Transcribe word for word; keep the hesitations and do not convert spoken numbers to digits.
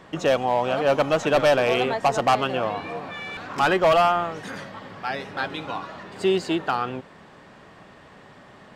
正喎，有有咁多士多啤梨，八十八蚊啫喎。買呢個啦。買買邊個啊？芝士蛋。